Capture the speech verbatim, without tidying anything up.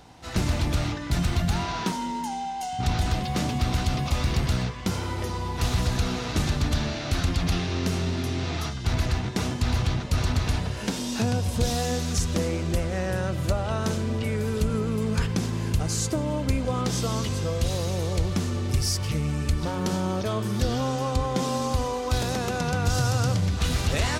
Her friends, they never knew a story was untold. This came out of nowhere, and